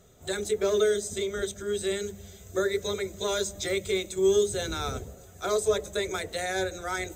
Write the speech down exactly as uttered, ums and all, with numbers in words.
Dempsey Builders, Seamers, Cruise In, Berge Plumbing Plus, J K Tools, and uh, I'd also like to thank my dad and Ryan